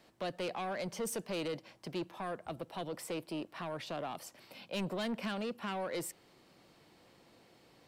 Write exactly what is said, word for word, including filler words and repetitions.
but they are anticipated to be part of the public safety power shutoffs. In Glenn County, power is